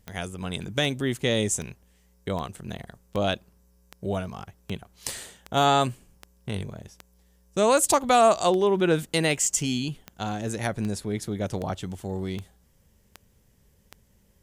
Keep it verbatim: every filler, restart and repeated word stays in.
or has the money in the bank briefcase, and go on from there. But what am I? You know. Um. Anyways, so let's talk about a little bit of N X T uh, as it happened this week. So we got to watch it before we